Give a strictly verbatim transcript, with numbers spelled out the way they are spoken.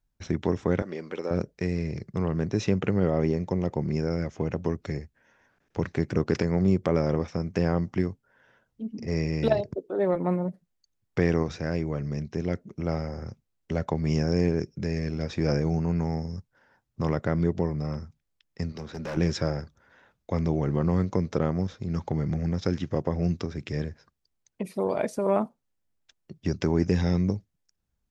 Estoy por fuera. A mí en verdad eh, normalmente siempre me va bien con la comida de afuera porque, porque creo que tengo mi paladar bastante amplio. Ujú. La eh, disfruto de igual manera. pero o sea, igualmente la, la, la comida de, de la ciudad de uno no, no la cambio por nada. Entonces dale, o sea, cuando vuelva nos encontramos y nos comemos una salchipapa juntos si quieres. Eso va, eso va. Yo te voy dejando